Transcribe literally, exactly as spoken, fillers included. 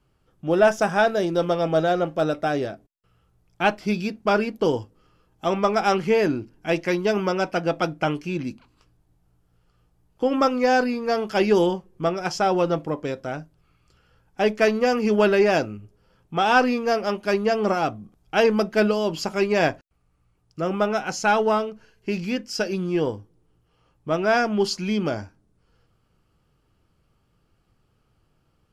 mula sa hanay ng mga mananampalataya. At higit pa rito, ang mga anghel ay kanyang mga tagapagtangkilik. Kung mangyari ngang kayo, mga asawa ng propeta, ay kanyang hiwalayan, maari ngang ang kanyang Rab ay magkaloob sa kanya ng mga asawang higit sa inyo, mga Muslima.